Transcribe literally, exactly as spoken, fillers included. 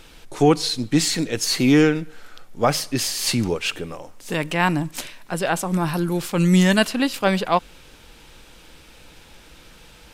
kurz ein bisschen erzählen, was ist Sea-Watch genau? Sehr gerne. Also erst auch mal Hallo von mir natürlich, ich freue mich auch.